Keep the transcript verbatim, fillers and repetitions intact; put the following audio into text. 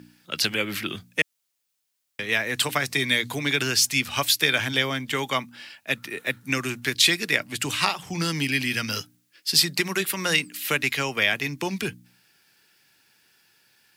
og tage med op i flyet. Ja, jeg tror faktisk, det er en komiker, der hedder Steve Hofstetter. Han laver en joke om, at, at når du bliver tjekket der, hvis du har hundrede milliliter med, så siger det må du ikke få med ind, for det kan jo være, det er en bombe.